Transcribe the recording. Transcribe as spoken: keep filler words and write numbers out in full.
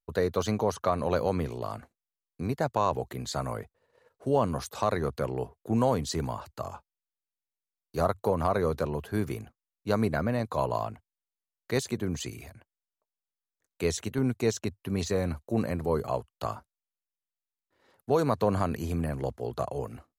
mutta ei tosin koskaan ole omillaan. Mitä Paavokin sanoi? Huonost harjoitellut, kun noin simahtaa. Jarkko on harjoitellut hyvin, ja minä menen kalaan. Keskityn siihen. Keskityn keskittymiseen, kun en voi auttaa. Voimatonhan ihminen lopulta on.